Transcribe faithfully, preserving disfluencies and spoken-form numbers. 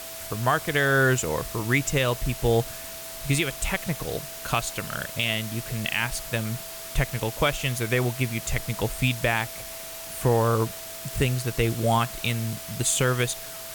for marketers or for retail people, because you have a technical customer and you can ask them technical questions, or they will give you technical feedback for things that they want in the service.